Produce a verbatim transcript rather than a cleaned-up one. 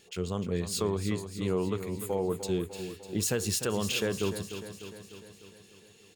aren't we? So he's, you know, looking forward to. He says he's still on schedule to